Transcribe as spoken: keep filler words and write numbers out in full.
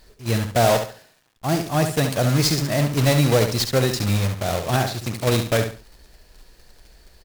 Ian Bell. I, I think, and this isn't in any way discrediting Ian Bell, I actually think Ollie Pope